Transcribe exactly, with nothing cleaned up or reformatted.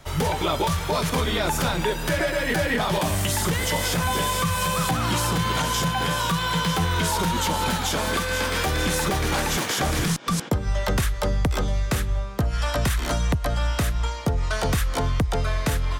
باقلوا بادکنی از خنده بری بری هوا ایستگاه چهارشنبه ایستگاه پنجشنبه ایستگاه چهارشنبه ایستگاه پنجشنبه